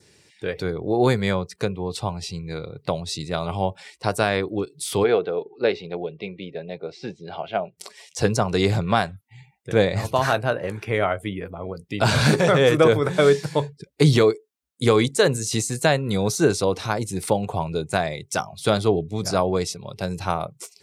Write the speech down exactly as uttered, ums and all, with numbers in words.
对对，我我也没有更多创新的东西这样，然后它在稳所有的类型的稳定币的那个市值好像成长的也很慢。对，对包含它的 M K R V 也蛮稳定的，都不太会动。有有一阵子，其实在牛市的时候，它一直疯狂的在涨，虽然说我不知道为什么，但是它